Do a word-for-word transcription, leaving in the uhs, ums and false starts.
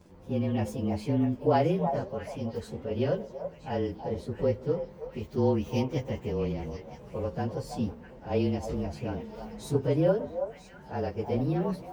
tiene una asignación un cuarenta por ciento superior al presupuesto que estuvo vigente hasta este gobierno. Por lo tanto, sí, hay una asignación superior a la que teníamos